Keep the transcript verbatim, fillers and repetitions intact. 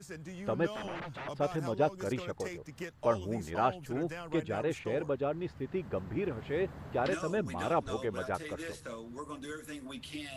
તમે સાથે મજાક કરી શકો છો, પણ હું નિરાશ છું કે જ્યારે શેર બજારની સ્થિતિ ગંભીર હશે ત્યારે તમે મારા ભોગે મજાક કરશો.